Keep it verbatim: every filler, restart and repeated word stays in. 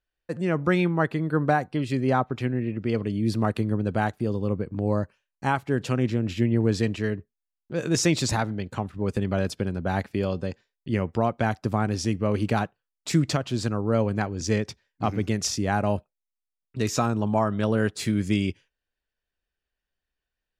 You know, bringing Mark Ingram back gives you the opportunity to be able to use Mark Ingram in the backfield a little bit more. After Tony Jones Junior was injured, the Saints just haven't been comfortable with anybody that's been in the backfield. They, you know, brought back Devine Ozigbo. He got two touches in a row, and that was it mm-hmm. up against Seattle. They signed Lamar Miller to the